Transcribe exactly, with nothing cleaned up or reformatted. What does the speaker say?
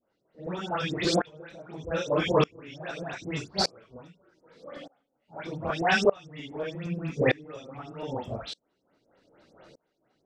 acompañando a mi buen